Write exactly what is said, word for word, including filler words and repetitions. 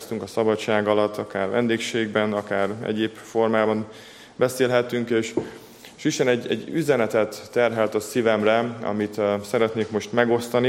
a szabadság alatt, akár vendégségben, akár egyéb formában beszélhetünk, és, és Isten egy, egy üzenetet terhelt a szívemre, amit uh, szeretnék most megosztani.